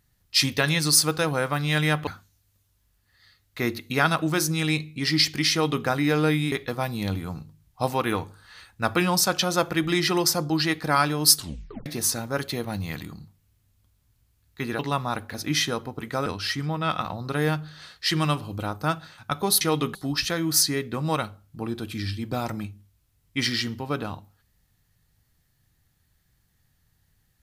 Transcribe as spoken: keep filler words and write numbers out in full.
Čítanie zo svätého evanjelia. Keď Jána uväznili, Ježiš prišiel do Galilei evanjelium. Hovoril, naplnil sa čas a priblížilo sa Božie kráľovstvo. Verte sa, verte evanjelium. Keď podľa Marka išiel popri Galileu Šimona a Ondreja, Šimonovho brata, ako šiel do púšťajú sieť do mora, boli totiž rybármi. Ježiš im povedal,